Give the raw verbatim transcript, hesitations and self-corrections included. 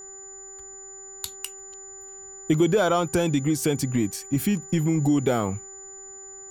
E go dey around ten degrees centigrade. E fit even go down.